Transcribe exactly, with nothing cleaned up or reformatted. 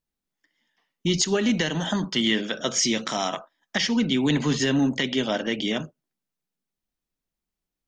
Yettwali Dda Lmulud Ṭṭiyyeb ad s-yeqqar: Acu i d-yewwin bu tzammumt-agi ɣer dagi?